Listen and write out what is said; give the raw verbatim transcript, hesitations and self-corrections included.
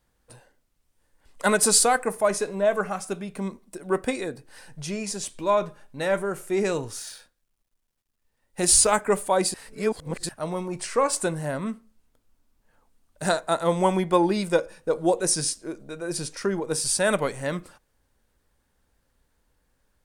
And it's a sacrifice that never has to be com- repeated. Jesus' blood never fails. His sacrifice, and when we trust in Him, uh, and when we believe that, that what this is, that this is true, what this is saying about Him,